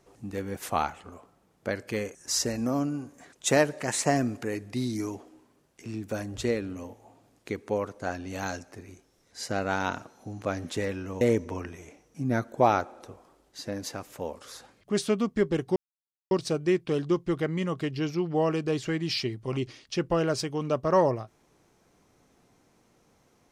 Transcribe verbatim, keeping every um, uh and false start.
deve farlo, perché se non cerca sempre Dio, il Vangelo che porta agli altri sarà un Vangelo debole, inacquato, senza forza. Questo doppio percorso, ha detto, è il doppio cammino che Gesù vuole dai suoi discepoli. C'è poi la seconda parola.